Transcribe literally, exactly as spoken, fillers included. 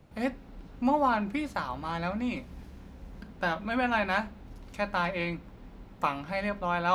เอ๊ะเมื่อวานพี่สาวมาแล้วนี่แต่ไม่เป็นไรนะแค่ตายเองฝังให้เรียบร้อยแล้ว